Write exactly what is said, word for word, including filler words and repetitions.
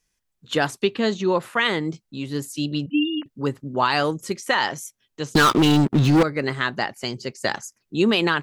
Just because your friend uses C B D with wild success does not mean you are going to have that same success. You may not